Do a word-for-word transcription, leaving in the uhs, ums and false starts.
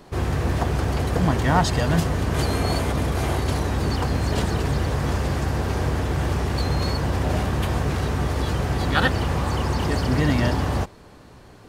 Oh my gosh, Kevin. You got it? Yep, I'm getting it.